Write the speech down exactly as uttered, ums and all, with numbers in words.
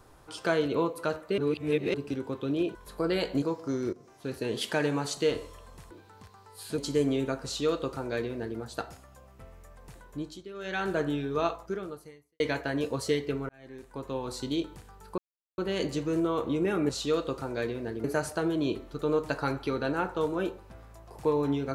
機械を使ってウェブできることに、そこですごくそうですね、惹かれまして、日で入学しようと考えるようになりました。日でを選んだ理由は、プロの先生方に教えてもらえることを知り、そこで自分の夢を目指しようと考えるようになり、目指すために整った環境だなと思い、ここを入学